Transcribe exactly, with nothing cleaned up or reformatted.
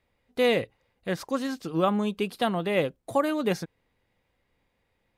で少しずつ上向いてきたので、これをですね